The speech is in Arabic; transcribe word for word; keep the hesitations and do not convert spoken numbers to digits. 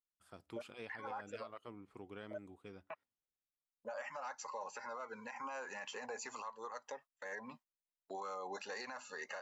خدتوش اي احنا حاجة العكس ليها بقى. علاقة بالبروجرامينج وكده؟ لا احنا العكس خالص، احنا بقى بان احنا يعني تلاقينا دايسين في الهاردوير اكتر، فاهمني؟ و- وتلاقينا في ك-